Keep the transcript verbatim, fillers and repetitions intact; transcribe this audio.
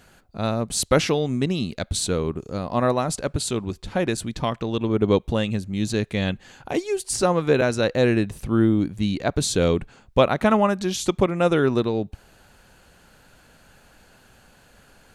uh, special mini episode. Uh, on our last episode with Titus, we talked a little bit about playing his music, and I used some of it as I edited through the episode, but I kind of wanted just to put another little